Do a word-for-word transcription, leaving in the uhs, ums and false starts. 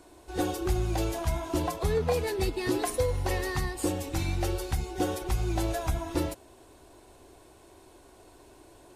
Olvídame, ya no sufras.